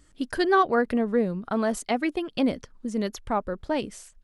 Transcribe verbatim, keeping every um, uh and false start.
He could not work in a room unless everything in it was in its proper place.